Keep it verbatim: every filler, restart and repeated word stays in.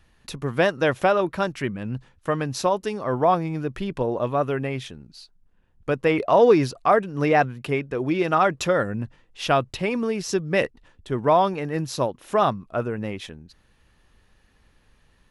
to prevent their fellow countrymen from insulting or wronging the people of other nations. But they always ardently advocate that we in our turn shall tamely submit to wrong and insult from other nations.